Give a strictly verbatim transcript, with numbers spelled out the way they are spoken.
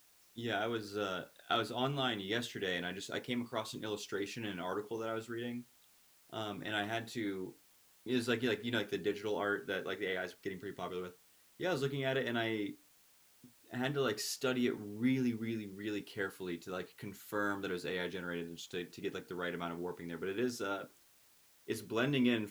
Yeah, I was uh, I was online yesterday, and I just I came across an illustration in an article that I was reading, um, and I had to. It was like like you know like the digital art that like the A I is getting pretty popular with. Yeah, I was looking at it, and I had to like study it really, really, really carefully to like confirm that it was A I generated, and just to, to get like the right amount of warping there. But it is uh, it's blending in